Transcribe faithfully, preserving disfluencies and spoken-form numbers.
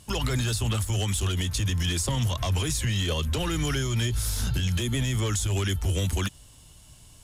L'organisation d'un forum sur le métier début décembre à Bressuire. Dans le Mont-Léonnais, des bénévoles se relaient pour rompre